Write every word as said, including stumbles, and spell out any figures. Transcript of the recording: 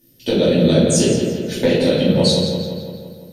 Stelle in Leipzig, später in Moskau.